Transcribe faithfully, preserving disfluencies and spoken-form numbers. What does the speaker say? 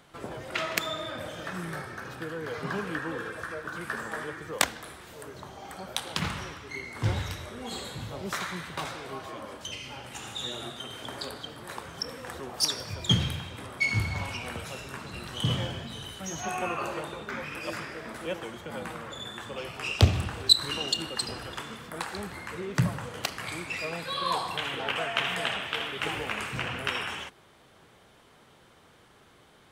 Spelar ju. Du håller i bordet och trycker på det jättebra. Vissa funkar bara så också. Jag ska kolla på det. Jättebra, du ska här. Du ska la jättebra. Det är bara att flytta tillbaka. Det är fan. Jag vet inte det. Det är bra.